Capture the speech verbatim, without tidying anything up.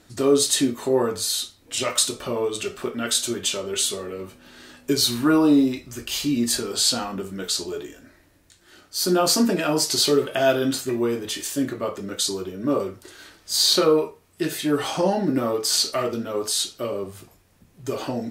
those two chords juxtaposed or put next to each other, sort of, is really the key to the sound of Mixolydian. So now something else to sort of add into the way that you think about the Mixolydian mode. So if your home notes are the notes of the home